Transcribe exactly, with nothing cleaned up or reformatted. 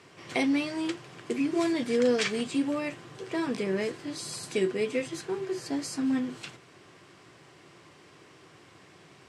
And mainly, if you want to do a Ouija board, don't do it. That's stupid. You're just going to possess someone